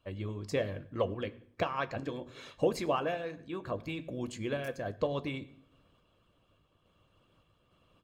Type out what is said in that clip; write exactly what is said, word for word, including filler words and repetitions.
誒要即係努力加緊，仲好似話咧要求啲僱主咧就係多啲